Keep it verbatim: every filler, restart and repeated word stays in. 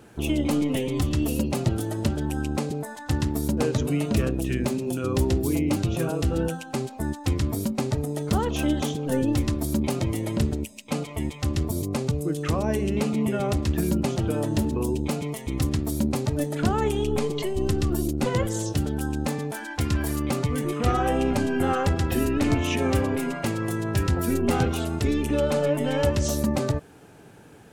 as we get to know each other cautiously. We're trying not to stumble. We're trying to impress. We're trying not to show too much eagerness.